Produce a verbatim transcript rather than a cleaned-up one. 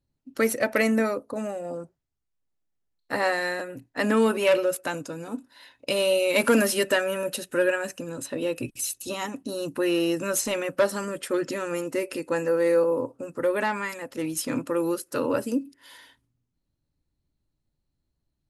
Pues aprendo como a, a no odiarlos tanto, ¿no? Eh, he conocido también muchos programas que no sabía que existían y pues no sé, me pasa mucho últimamente que cuando veo un programa en la televisión por gusto o así,